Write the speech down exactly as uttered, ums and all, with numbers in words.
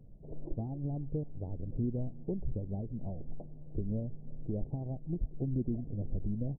Warnlampe, Wagenheber und dergleichen auch. Dinge, die der Fahrer nicht unbedingt in der Kabine